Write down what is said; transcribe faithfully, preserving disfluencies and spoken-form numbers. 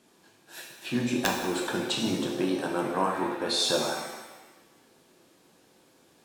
Fuji apples continue to be an unrivaled bestseller.